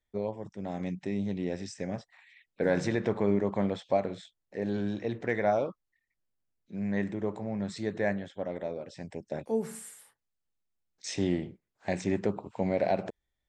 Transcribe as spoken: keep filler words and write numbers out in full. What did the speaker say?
afortunadamente de ingeniería de sistemas, pero a él sí le tocó duro con los paros. El, el pregrado, mm, él duró como unos siete años para graduarse en total. Uf. Sí, a él sí le tocó comer harto.